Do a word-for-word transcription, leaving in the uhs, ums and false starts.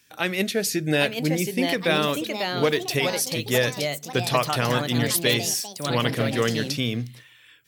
I'm interested in that. Interested when you think, about, you think about what it takes, what it takes to, get to get the top, top talent in your space to want to come join your team,